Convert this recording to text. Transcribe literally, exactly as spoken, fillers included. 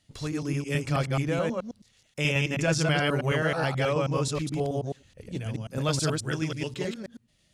completely incognito, and it doesn't matter where I go. Most people, you know, unless they're really looking,